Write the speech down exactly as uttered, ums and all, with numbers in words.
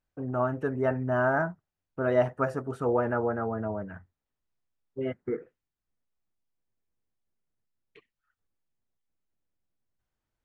No entendía nada, pero ya después se puso buena, buena, buena, buena. Eh,